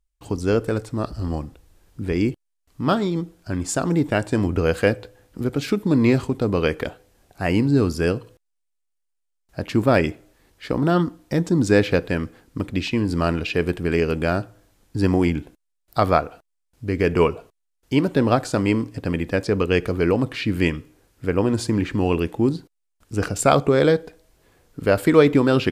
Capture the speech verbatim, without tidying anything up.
חוזרת על עצמה המון. והיא, מה אם אני שם מדיטציה מודרכת ופשוט מניח אותה ברקע? האם זה עוזר? התשובה היא, שאומנם עצם זה שאתם מקדישים זמן לשבת ולהירגע, זה מועיל. אבל, בגדול, אם אתם רק שמים את המדיטציה ברקע ולא מקשיבים ולא מנסים לשמור על ריכוז, זה חסר תועלת, ואפילו הייתי אומר